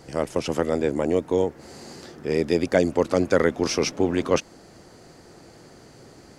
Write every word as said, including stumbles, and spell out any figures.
Alfonso Fernández Mañueco eh, dedica importantes recursos públicos